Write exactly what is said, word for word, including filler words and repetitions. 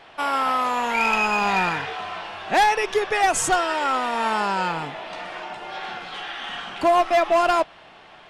Eric Bessa comemora